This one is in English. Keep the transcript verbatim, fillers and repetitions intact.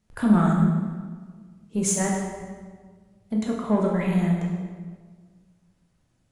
"Come on," he said, and took hold of her hand.